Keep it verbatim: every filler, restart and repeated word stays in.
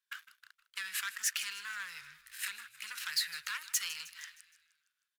Jeg vil faktisk hellere, øh, hellere, hellere faktisk høre dig tale.